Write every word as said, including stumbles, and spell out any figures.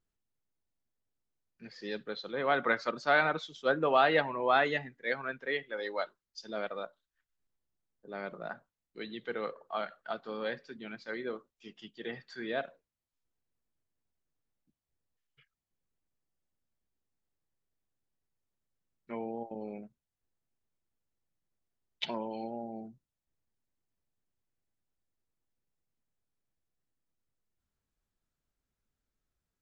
Sí, el profesor le da igual, el profesor sabe ganar su sueldo, vayas o no vayas, entregues o no entregues, le da igual. Esa es la verdad, esa es la verdad. Oye, pero a, a todo esto yo no he sabido qué, qué quieres estudiar. No, oh,